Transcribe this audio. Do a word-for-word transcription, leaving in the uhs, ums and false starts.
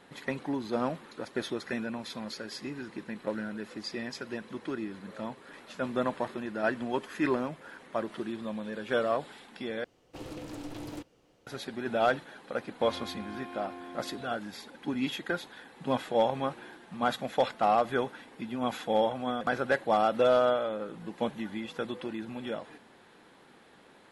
A gente quer a inclusão das pessoas que ainda não são acessíveis, que têm problema de deficiência dentro do turismo. Então, estamos dando a oportunidade de um outro filão para o turismo de uma maneira geral, que é acessibilidade para que possam assim, visitar as cidades turísticas de uma forma mais confortável e de uma forma mais adequada do ponto de vista do turismo mundial.